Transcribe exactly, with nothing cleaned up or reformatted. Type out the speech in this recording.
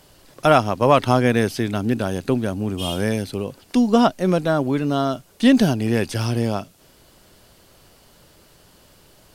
အဲ့ဒါဟာဘဝထားခဲ့တဲ့စေတနာမေတ္တာရဲ့တုံ့ပြန်မှုတွေပါပဲဆိုတော့သူကအင်မတန်ဝေဒနာပြင်းထန်နေတဲ့ကြားတွေက